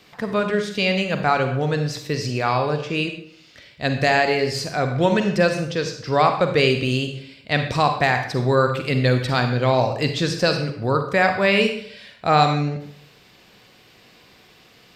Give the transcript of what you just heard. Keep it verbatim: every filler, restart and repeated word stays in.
lack of understanding about a woman's physiology, and that is a woman doesn't just drop a baby and pop back to work in no time at all. It just doesn't work that way. Um,